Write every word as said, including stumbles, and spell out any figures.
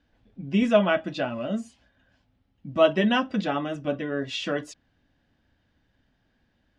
These are my pajamas, but they're not pajamas, but they're shirts.